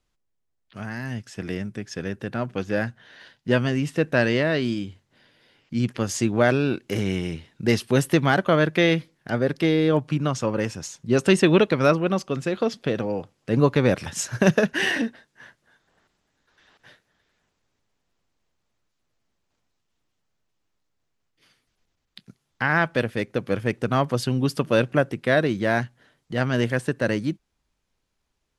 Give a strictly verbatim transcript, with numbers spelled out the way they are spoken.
Ah, excelente, excelente. No, pues ya, ya me diste tarea y, y pues igual eh, después te marco a ver qué, a ver qué opino sobre esas. Yo estoy seguro que me das buenos consejos, pero tengo que verlas. Ah, perfecto, perfecto. No, pues un gusto poder platicar y ya, ya me dejaste tarellita.